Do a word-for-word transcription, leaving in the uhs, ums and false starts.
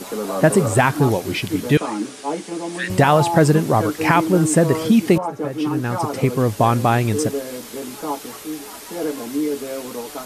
That's exactly what we should be doing. Dallas President Robert Kaplan said that he thinks the Fed should announce a taper of bond buying in September.